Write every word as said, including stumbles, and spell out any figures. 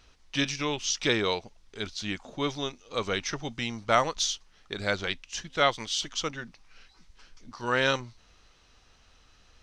digital scale. It's the equivalent of a triple beam balance. It has a two thousand six hundred gram